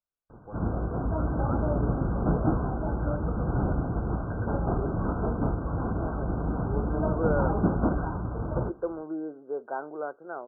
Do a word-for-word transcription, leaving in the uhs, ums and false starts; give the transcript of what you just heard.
প্রত্যেকটা মুভির যে গানগুলো আছে না